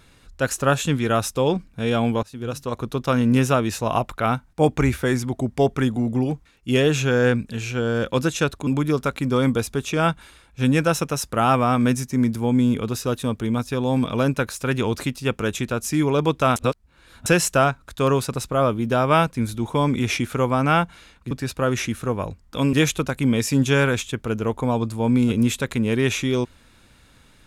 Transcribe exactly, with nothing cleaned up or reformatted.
tak strašne vyrastol. Hej, a on vlastne vyrastol ako totálne nezávislá apka popri Facebooku, popri Google, je, že, že od začiatku budil taký dojem bezpečia, že nedá sa tá správa medzi tými dvomi odosielateľom a prijímateľom len tak v strede odchytiť a prečítať si ju, lebo tá cesta, ktorou sa tá správa vydáva tým vzduchom, je šifrovaná, kde tie správy šifroval. On kdežto taký messenger ešte pred rokom alebo dvomi nič také neriešil.